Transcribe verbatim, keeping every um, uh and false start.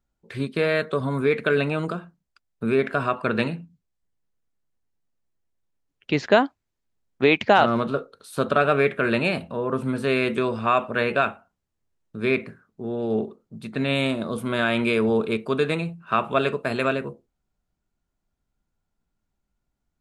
ठीक है, तो हम वेट कर लेंगे उनका, वेट का हाफ कर देंगे। किसका? वेट का आप? अ, मतलब सत्रह का वेट कर लेंगे, और उसमें से जो हाफ रहेगा वेट, वो जितने उसमें आएंगे वो एक को दे देंगे, हाफ वाले को, पहले वाले को।